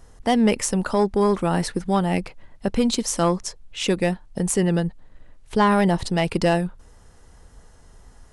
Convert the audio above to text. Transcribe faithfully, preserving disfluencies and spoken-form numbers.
Then mix some cold boiled rice with one egg, a pinch of salt, sugar and cinnamon. Flour enough to make a dough.